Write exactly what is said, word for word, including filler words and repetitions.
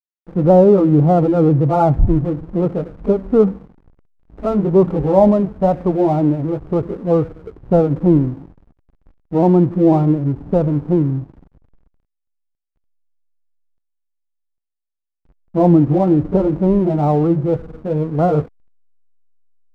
today, or you have another device to look at Scripture, turn to the book of Romans chapter one, and let's look at verse seventeen. Romans one and seventeen. Romans one and seventeen, and I'll read this uh, letter.